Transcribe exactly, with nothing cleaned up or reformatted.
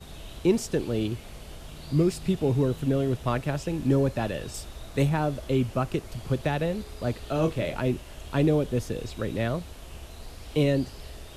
instantly, most people who are familiar with podcasting know what that is. They have a bucket to put that in. Like, okay, I, I know what this is right now. And